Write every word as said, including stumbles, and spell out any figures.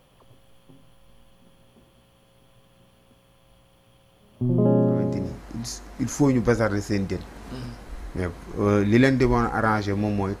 il faut ñu bazarder seen jën mais li leen di woon arrangé moom mooy